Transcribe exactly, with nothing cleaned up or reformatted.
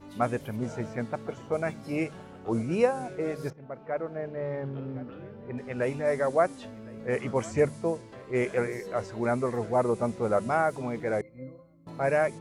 más de tres mil seiscientas personas que hoy día eh, desembarcaron en, en, en la isla de Cahuach eh, y por cierto, eh, eh, asegurando el resguardo tanto de la Armada como de Carabineros para